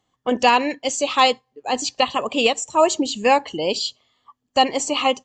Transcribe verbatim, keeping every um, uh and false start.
Und dann ist sie halt, als ich gedacht habe, okay, jetzt traue ich mich wirklich, dann ist sie halt